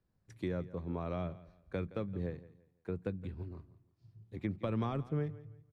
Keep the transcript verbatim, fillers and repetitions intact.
किया तो हमारा कर्तव्य है कृतज्ञ होना, लेकिन परमार्थ में